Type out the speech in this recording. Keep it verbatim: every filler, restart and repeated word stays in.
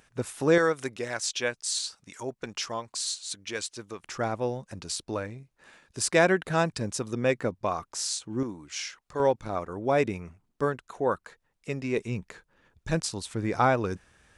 The flare of the gas jets, the open trunks suggestive of travel and display, the scattered contents of the makeup box, rouge, pearl powder, whiting, burnt cork, India ink, pencils for the eyelid,